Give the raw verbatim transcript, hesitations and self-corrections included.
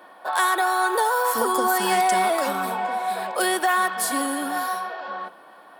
I don't know who I am without you.